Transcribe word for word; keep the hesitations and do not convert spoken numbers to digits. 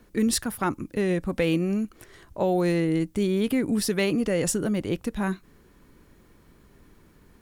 ønsker frem øh, på banen. Og øh, det er ikke usædvanligt, at jeg sidder med et ægtepar,